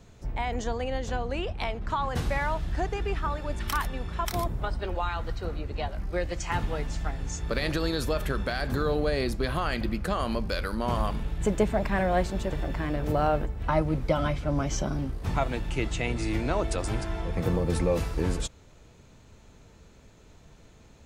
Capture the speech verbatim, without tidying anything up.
Angelina Jolie and Colin Farrell, could they be Hollywood's hot new couple? Must have been wild, the two of you together. We're the tabloids' friends. But Angelina's left her bad girl ways behind to become a better mom. It's a different kind of relationship, different kind of love. I would die for my son. Having a kid changes you. No, it doesn't. I think a mother's love is